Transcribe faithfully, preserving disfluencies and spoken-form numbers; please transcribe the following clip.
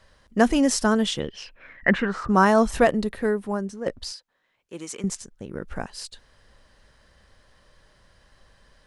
Nothing astonishes, and should a smile threaten to curve one's lips, it is instantly repressed.